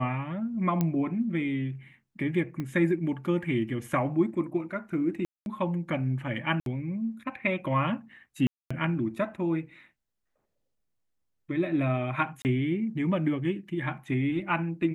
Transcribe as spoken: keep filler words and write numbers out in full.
quá mong muốn về cái việc xây dựng một cơ thể kiểu sáu múi cuồn cuộn các thứ thì cũng không cần phải ăn uống khắt khe quá, chỉ cần ăn đủ chất thôi. Với lại là hạn chế, nếu mà được ý, thì hạn chế ăn tinh